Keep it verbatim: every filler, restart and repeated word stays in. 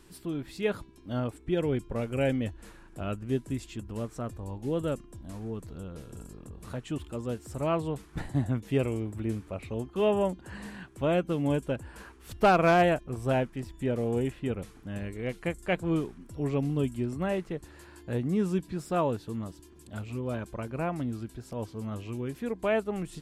Приветствую всех в первой программе две тысячи двадцатого года. Вот, хочу сказать сразу, первый блин пошел комом, поэтому это вторая запись первого эфира. Как, как вы уже многие знаете, не записалась у нас живая программа, не записался у нас живой эфир, поэтому